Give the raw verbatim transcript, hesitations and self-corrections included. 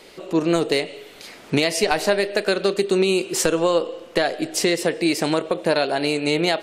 पूर्ण होते. मी अशी आशा व्यक्त करतो की तुम्ही सर्व त्या इच्छेसाठी समर्पक ठराल आणि नेहमी